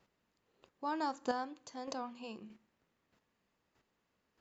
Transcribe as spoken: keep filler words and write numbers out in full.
One of them turned on him.